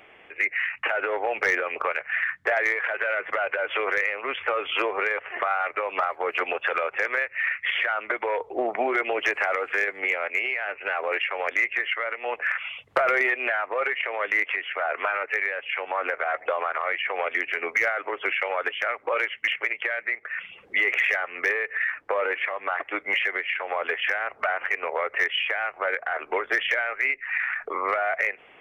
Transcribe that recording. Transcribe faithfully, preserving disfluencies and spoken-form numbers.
تداوم پیدا میکنه. دریای خزر از بعد از ظهر امروز تا ظهر فردا مواج و متلاطمه. شنبه با عبور موج تراز میانی از نوار شمالی کشورمون برای نوار شمالی کشور مناطقی از شمال غرب، دامنه‌های شمالی و جنوبی البرز و شمال شرق بارش پیش بینی کردیم. یک شنبه بارش ها محدود میشه به شمال شرق، برخی نقاط شرق و البرز شرقی و